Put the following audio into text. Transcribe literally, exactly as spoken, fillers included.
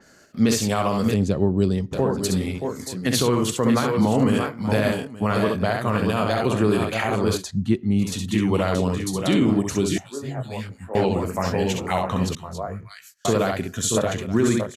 missing out on the things that were really important to me. And so it was from that moment that when I look back on it now, that was really the catalyst to get me to do what I wanted to do, which was really have control over the financial outcomes of my life, so that I could, so that I could really